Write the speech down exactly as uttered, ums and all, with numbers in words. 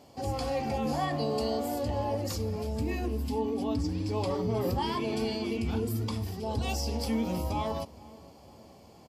Mother will start to beautiful once you're her. Father will be pacing the floor. Listen to the fire.